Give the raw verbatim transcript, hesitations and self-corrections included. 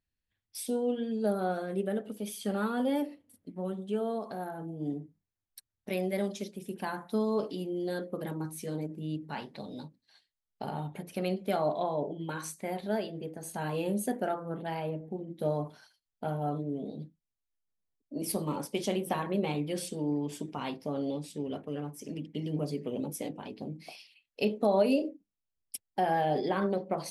Sul eh, livello professionale voglio ehm, prendere un certificato in programmazione di Python. Uh, praticamente ho, ho un master in data science, però vorrei appunto ehm, insomma, specializzarmi meglio su, su Python, sulla programmazione, il il linguaggio di programmazione Python. E poi eh, l'anno prossimo